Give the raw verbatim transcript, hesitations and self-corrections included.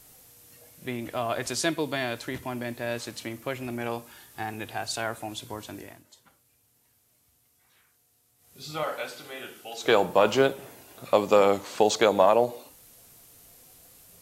being, uh, it's a simple band, a three-point band test. It's being pushed in the middle, and it has styrofoam supports on the end. This is our estimated full-scale budget of the full-scale model.